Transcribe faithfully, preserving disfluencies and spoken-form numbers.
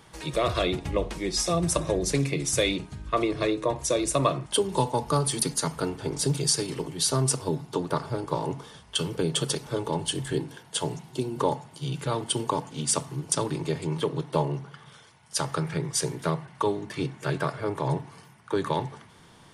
而家係六月三十號星期四，下面係國際新聞。中國國家主席習近平星期四六月三十號到達香港，準備出席香港主權從英國移交中國二十五週年嘅慶祝活動。習近平乘搭高鐵抵達香港，據講